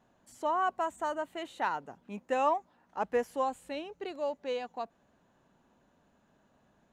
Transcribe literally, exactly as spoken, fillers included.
só a passada fechada. Então, a pessoa sempre golpeia com a